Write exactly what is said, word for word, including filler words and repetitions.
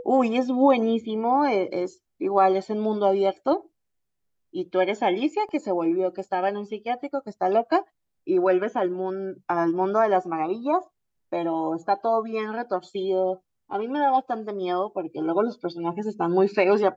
Uy, es buenísimo, e- es, igual, es en mundo abierto y tú eres Alicia que se volvió, que estaba en un psiquiátrico, que está loca y vuelves al mundo, al mundo de las maravillas, pero está todo bien retorcido. A mí me da bastante miedo porque luego los personajes están muy feos y